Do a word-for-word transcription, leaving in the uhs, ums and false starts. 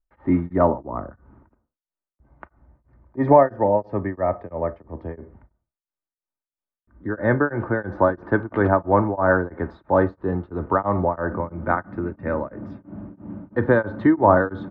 the yellow wire. These wires will also be wrapped in electrical tape. Your amber and clearance lights typically have one wire that gets spliced into the brown wire going back to the taillights. If it has two wires,